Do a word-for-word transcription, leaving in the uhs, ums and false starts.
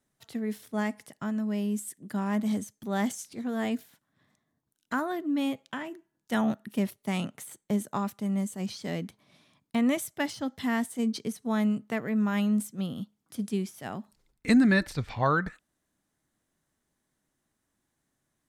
to reflect on the ways God has blessed your life, I'll admit I don't give thanks as often as I should, and this special passage is one that reminds me to do so. In the midst of hard